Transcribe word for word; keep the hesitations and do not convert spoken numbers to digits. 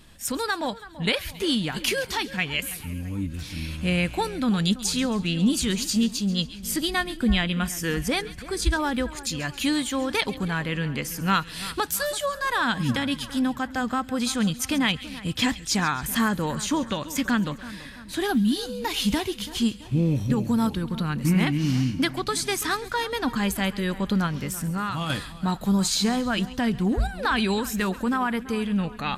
その名もレフティ野球大会です。すごいですね。えー、今度の日曜日にじゅうしちにちに杉並区にあります善福寺川緑地野球場で行われるんですが、まあ、通常なら左利きの方がポジションにつけない、えー、キャッチャー、サード、ショート、セカンド、それがみんな左利きで行うということなんですね。で、今年でさんかいめの開催ということなんですが、はい、まあこの試合は一体どんな様子で行われているのか、